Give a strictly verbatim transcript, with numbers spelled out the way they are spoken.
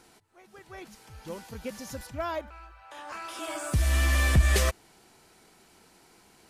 Wait, wait, wait! Don't forget to subscribe! I can't